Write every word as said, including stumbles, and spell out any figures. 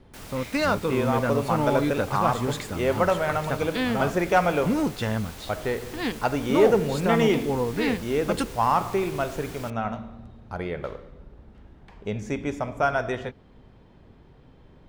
എവിടെ വേണമെങ്കിലും മത്സരിക്കാമല്ലോ. പക്ഷേ അത് ഏത് മുന്നണിയിൽ ഏത് പാർട്ടിയിൽ മത്സരിക്കുമെന്നാണ് അറിയേണ്ടത്. എൻ സി പി സംസ്ഥാന അധ്യക്ഷൻ